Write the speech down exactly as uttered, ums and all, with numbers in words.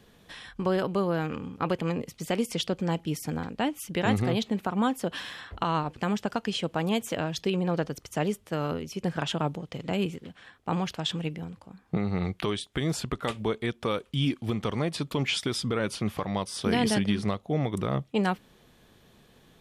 было об этом специалисте что-то написано, да, собирать, угу. конечно, информацию, а, потому что как еще понять, что именно вот этот специалист действительно хорошо работает, да, и поможет вашему ребенку. Угу. То есть, в принципе, как бы это и в интернете в том числе собирается информация, да, и да, среди да. знакомых, да? И на